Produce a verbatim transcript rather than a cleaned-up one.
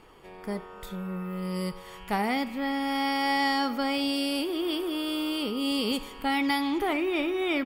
கற்று கரவை கணங்கள்